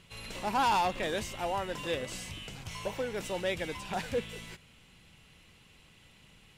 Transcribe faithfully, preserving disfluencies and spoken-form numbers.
Aha! Okay, this I wanted this. Hopefully we can still make it in time.